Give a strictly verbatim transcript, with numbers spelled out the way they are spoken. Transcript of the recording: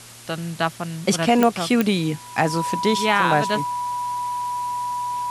dann davon... Ich kenne nur Q D, also für dich ja, zum Beispiel. Aber das